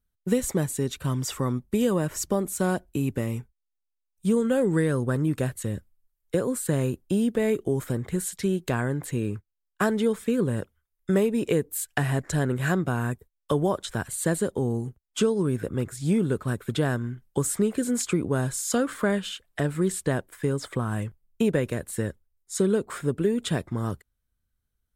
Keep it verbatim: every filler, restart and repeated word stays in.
This message comes from B O F sponsor eBay. You'll know real when you get it. It'll say eBay Authenticity Guarantee. And you'll feel it. Maybe it's a head-turning handbag, a watch that says it all, jewelry that makes you look like the gem, or sneakers and streetwear so fresh every step feels fly. eBay gets it. So look for the blue check mark